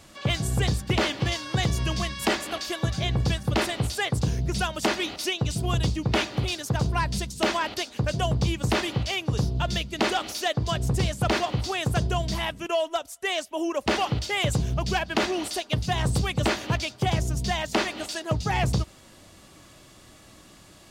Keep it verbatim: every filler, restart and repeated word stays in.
Incense getting men lynched and when tense, I'm killing infants for ten cents. Cause I'm a street genius with a unique penis. Got fly chicks on my dick that don't even speak English. I'm making ducks shed much tears. I fuck queers. I don't have it all upstairs, but who the fuck cares? I'm grabbing brews, taking fast swiggers. I get cash and stash niggas and harass them.